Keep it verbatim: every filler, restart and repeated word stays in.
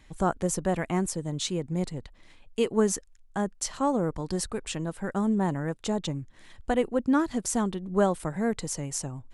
thought this a better answer than she admitted. It was a tolerable description of her own manner of judging, but it would not have sounded well for her to say so.